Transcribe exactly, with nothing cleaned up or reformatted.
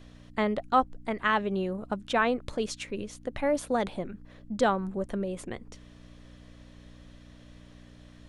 and up an avenue of giant place trees the Paris led him, dumb with amazement.